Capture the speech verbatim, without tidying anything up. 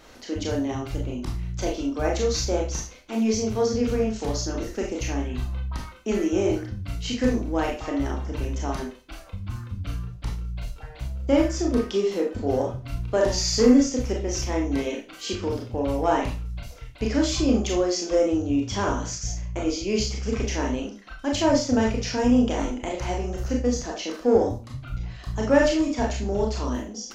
to enjoy nail clipping, taking gradual steps and using positive reinforcement with clicker training. In the end, she couldn't wait for nail clipping time. Dancer would give her paw, but as soon as the clippers came near, she pulled the paw away. Because she enjoys learning new tasks and is used to clicker training, I chose to make a training game out of having the clippers touch her paw. I gradually touched more times